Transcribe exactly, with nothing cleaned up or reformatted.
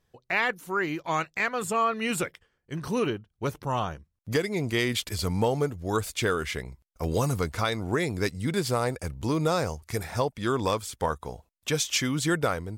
ad-free on Amazon Music, included with Prime. Getting engaged is a moment worth cherishing. A one-of-a-kind ring that you design at Blue Nile can help your love sparkle. Just choose your diamond